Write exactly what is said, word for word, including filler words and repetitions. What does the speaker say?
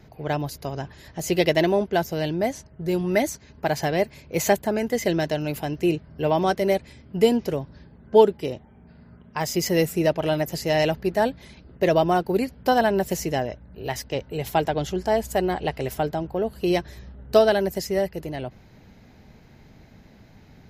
cobramos todas. Así que, que tenemos un plazo del mes, de un mes para saber exactamente si el materno-infantil lo vamos a tener dentro porque así se decida por la necesidad del hospital, pero vamos a cubrir todas las necesidades, las que les falta consulta externa, las que les falta oncología, todas las necesidades que tiene el hospital.